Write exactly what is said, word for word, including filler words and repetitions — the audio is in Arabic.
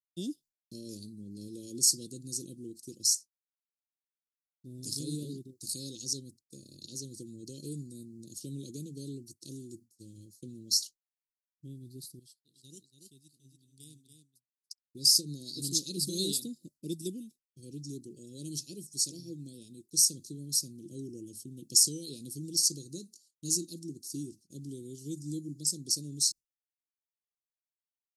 ايه؟ اه يا عم والله لا لسه بغداد نازل قبله بكتير اصلا. تخيل تخيل عظمة عظمة الموضوع ايه ان, إن افلام الاجانب هي اللي بتقلد فيلم مصري. جامد يا اسطى. بس انا انا مش عارف ايه يا اسطى. ريد ليبل ريد ليبل اه وانا مش عارف بصراحه ما يعني القصه مكتوبه مثلا من الاول ولا الفيلم، بس هو يعني فيلم لسه بغداد نازل قبله بكتير، قبل ريد ليبل مثلا بسنه ونص.